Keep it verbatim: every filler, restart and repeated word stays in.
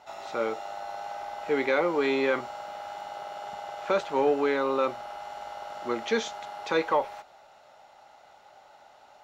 So here we go. We um, first of all we'll um, we'll just take off